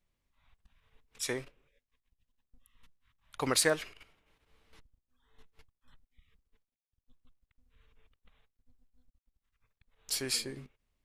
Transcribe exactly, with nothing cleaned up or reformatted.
Sí. Comercial. Sí, sí.